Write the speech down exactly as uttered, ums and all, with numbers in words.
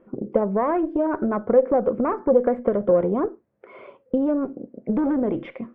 Давай, наприклад, в нас буде якась територія і долина річки.